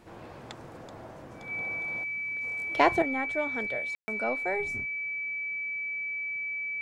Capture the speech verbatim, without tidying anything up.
Cats are natural hunters. From gophers?